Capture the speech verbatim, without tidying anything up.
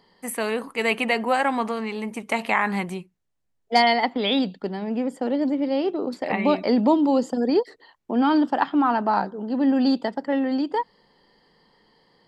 الصواريخ كده كده اجواء رمضان اللي انت بتحكي عنها دي. لا لا لا، في العيد كنا بنجيب الصواريخ دي في العيد، وس- الب- ايوه. البومب والصواريخ، ونقعد نفرقعهم على بعض، ونجيب اللوليتا، فاكره اللوليتا؟